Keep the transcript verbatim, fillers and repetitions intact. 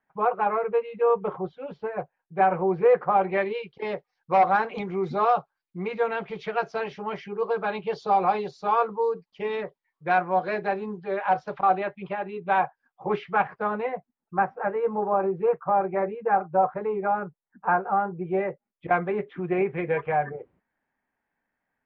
اعتبار قرار بدید و به خصوص در حوزه کارگری که واقعا این روزا میدونم که چقدر سر شما شلوغه، برای اینکه سالهای سال بود که در واقع در این عرصه فعالیت میکردید و خوشبختانه مسئله مبارزه کارگری در داخل ایران الان دیگه جنبه توده‌ای پیدا کرده.